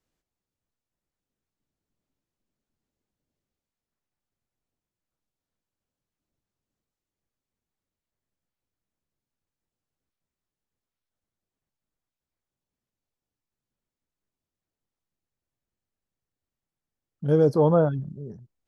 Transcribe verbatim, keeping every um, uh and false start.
Evet, ona